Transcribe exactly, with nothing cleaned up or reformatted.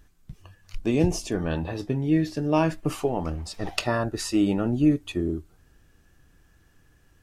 The instrument has been used in live performance and can be seen on YouTube.